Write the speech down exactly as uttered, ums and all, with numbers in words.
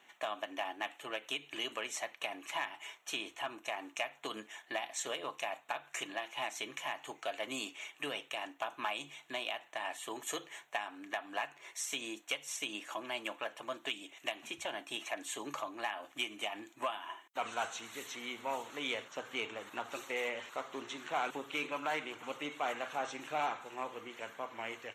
ต่อบรรดานักธุรกิจหรือบริษัทการค้าที่ทำการกักตุนและสวยโอกาสปรับขึ้นราคาสินค้าทุกกรณีด้วยการปรับไหมในอัตราสูงสุดตามดำรัสสี่ร้อยเจ็ดสิบสี่ของนายกรัฐมนตรีดังที่เจ้าหน้าที่ขั้นสูงของลาวยืนยันว่าดำรัสสี่ร้อยเจ็ดสิบสี่เว้าละเอียดชัดเจนเลยนับตั้งแต่กักตุนสินค้าผู้เก็งกำไรนี่ปกติไปราคาสินค้าของเฮาก็มีการปรับไหมแต่